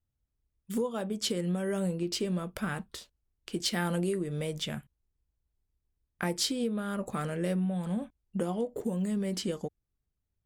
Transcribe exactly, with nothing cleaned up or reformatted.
Buk abicel ma rangigi tye mapat kicanogi i wi meja. Aci maro kwano leb munu dok okwonge me tyeko